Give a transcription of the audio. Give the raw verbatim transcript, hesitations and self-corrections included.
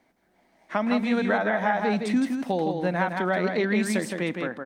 How many of you would rather have a tooth pulled than have to write a research paper?